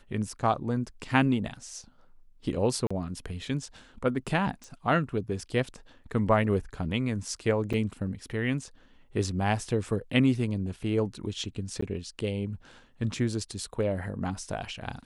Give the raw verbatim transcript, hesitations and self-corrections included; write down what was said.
in Scotland, candiness. He also wants patience, but the cat, armed with this gift, combined with cunning and skill gained from experience, is master for anything in the field which she considers game and chooses to square her mustache at.